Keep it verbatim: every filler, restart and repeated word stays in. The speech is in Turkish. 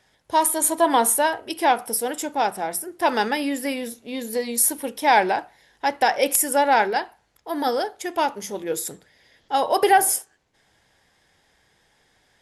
Pasta satamazsa iki hafta sonra çöpe atarsın. Tamamen yüzde yüz, yüzde yüz sıfır kârla, hatta eksi zararla o malı çöpe atmış oluyorsun. O biraz